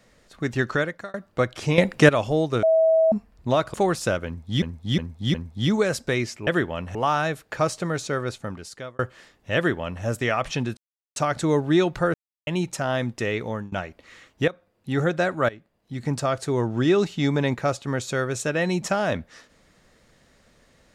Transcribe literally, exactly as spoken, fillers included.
with your credit card, but can't get a hold of Luck four seven, you, you, you, U S-based, everyone, live customer service from Discover. Everyone has the option to talk to a real person anytime, day or night. Yep, you heard that right. You can talk to a real human in customer service at any time.